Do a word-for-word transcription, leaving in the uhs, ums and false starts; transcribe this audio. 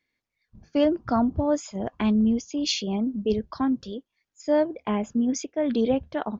Film composer and musician Bill Conti served as musical director of